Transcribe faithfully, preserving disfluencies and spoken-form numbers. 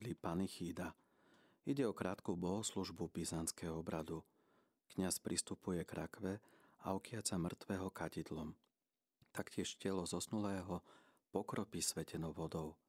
Panichída. Ide o krátku bohoslužbu byzantského obradu. Kňaz pristupuje k rakve a okiaca mŕtvého kadidlom. Taktiež telo zosnulého pokropí svetenou vodou.